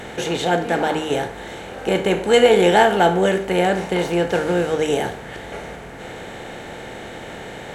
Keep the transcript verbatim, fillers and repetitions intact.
Y Santa María, que te puede llegar la muerte antes de otro nuevo día.